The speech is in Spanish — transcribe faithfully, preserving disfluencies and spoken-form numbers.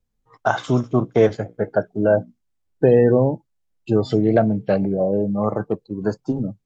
Azul turquesa, espectacular. Pero yo soy de la mentalidad de no repetir destino.